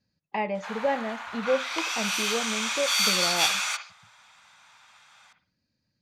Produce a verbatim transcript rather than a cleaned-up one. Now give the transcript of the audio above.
áreas urbanas y bosques antiguamente degradados.